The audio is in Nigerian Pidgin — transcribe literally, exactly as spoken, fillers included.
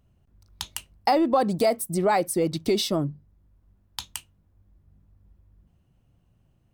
Everybody gets the right to education.